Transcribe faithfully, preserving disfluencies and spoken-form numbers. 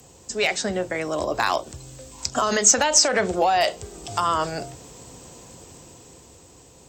we actually know very little about. Um, and so that's sort of what um,